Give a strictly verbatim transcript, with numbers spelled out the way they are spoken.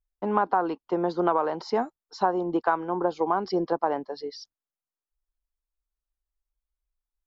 En metàl·lic té més d'una valència, s'ha d'indicar amb nombres romans i entre parèntesis.